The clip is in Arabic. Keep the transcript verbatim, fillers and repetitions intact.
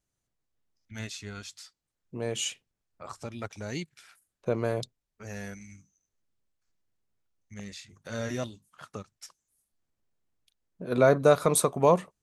ماشي يا قشطة. ماشي. اختار لك لعيب. تمام. آم، ماشي، آه يلا اخترت. اللعيب ده خمسة كبار.